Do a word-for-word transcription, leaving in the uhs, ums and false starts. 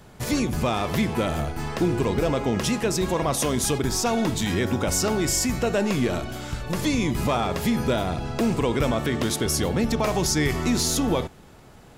Viva a Vida! Um programa com dicas e informações sobre saúde, educação e cidadania. Viva a Vida! Um programa feito especialmente para você e sua